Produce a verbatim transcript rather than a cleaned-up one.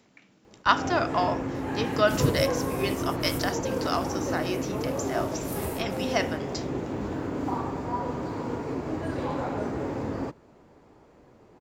After all, they've gone through the experience of adjusting to our society themselves, and we haven't.